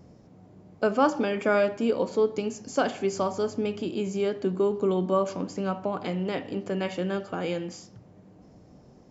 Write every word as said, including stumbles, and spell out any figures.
a vast majority also thinks such resources make it easier to go global from Singapore and nab international clients